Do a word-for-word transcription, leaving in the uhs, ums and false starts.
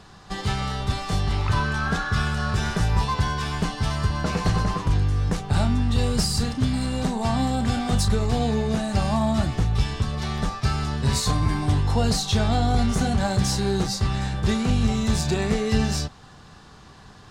I'm just sitting here wondering what's going on. There's so many more questions than answers these days.